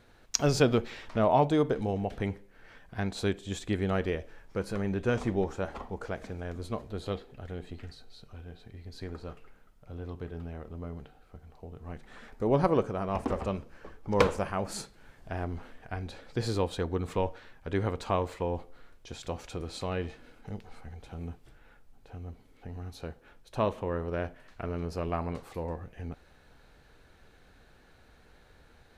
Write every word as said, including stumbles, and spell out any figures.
As I said, the, now I'll do a bit more mopping, and so to just to give you an idea. But I mean, the dirty water will collect in there. There's not. There's a. I don't know if you can. I don't know if you can see. There's a, a little bit in there at the moment. If I can hold it right. But we'll have a look at that after I've done more of the house. Um, and this is obviously a wooden floor. I do have a tiled floor just off to the side. Oh, if I can turn the turn the thing around. So there's tiled floor over there, and then there's a laminate floor in.